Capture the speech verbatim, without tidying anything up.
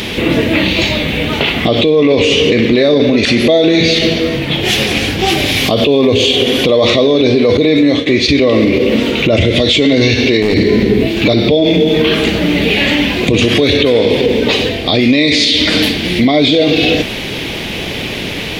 a todos los empleados municipales, a todos los trabajadores de los gremios que hicieron las refacciones de este galpón, por supuesto a Inés Maya,